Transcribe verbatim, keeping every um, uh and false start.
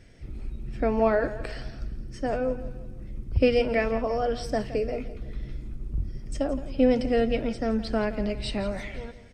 from work, so he didn't grab a whole lot of stuff either. So he went to go get me some so I can take a shower.